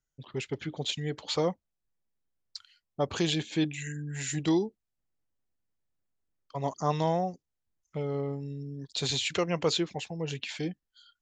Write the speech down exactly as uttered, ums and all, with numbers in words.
Donc, euh, je peux plus continuer pour ça. Après, j'ai fait du judo pendant un an. Euh, ça s'est super bien passé, franchement, moi j'ai kiffé.